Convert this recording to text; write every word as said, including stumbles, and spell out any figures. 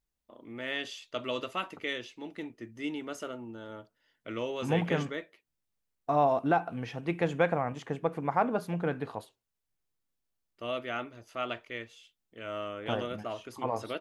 ماشي. طب لو دفعت كاش ممكن تديني مثلا آه، اللي هو زي كاش ممكن. باك؟ اه لا، مش هديك كاش باك، انا ما عنديش كاش باك في المحل، بس ممكن اديك خصم. طب يا عم هدفع لك كاش، يا طيب يلا نطلع على ماشي قسم خلاص. الحسابات.